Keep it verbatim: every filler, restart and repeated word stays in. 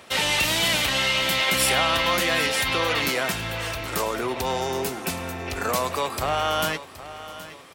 Вся моя історія про любов, про кохання.